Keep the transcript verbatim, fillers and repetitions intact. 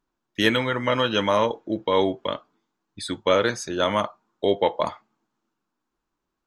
Tiene un hermano llamado Upa Upa y su padre se llama O Papá.